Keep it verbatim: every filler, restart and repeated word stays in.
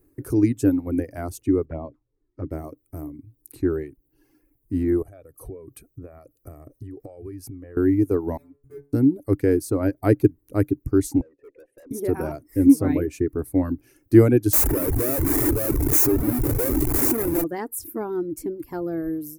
Collegian, when they asked you about about um, Curate, you had a quote that uh, you always marry the wrong person. Okay, so I, I could I could personally take offense yeah. to that in some right. way, shape, or form. Do you want to describe that? Sure. Well, that's from Tim Keller's